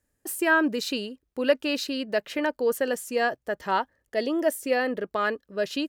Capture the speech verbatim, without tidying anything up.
अस्यां दिशि पुलकेशी दक्षिणकोसलस्य तथा कलिङ्गस्य नृपान् वशीकृत्य